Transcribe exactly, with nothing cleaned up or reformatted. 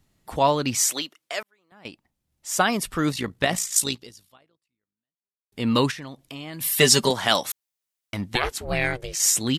quality sleep every night. Science proves your best sleep is vital to your emotional and physical health. And that's where the Sleep